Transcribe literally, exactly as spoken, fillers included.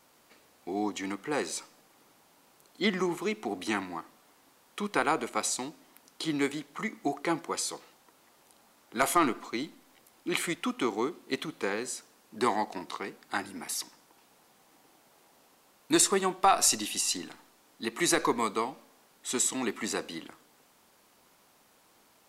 Oh, Dieu ne plaise. Il l'ouvrit pour bien moins. Tout alla de façon qu'il ne vit plus aucun poisson. La faim le prit, il fut tout heureux et tout aise de rencontrer un limaçon. Ne soyons pas si difficiles. Les plus accommodants, ce sont les plus habiles.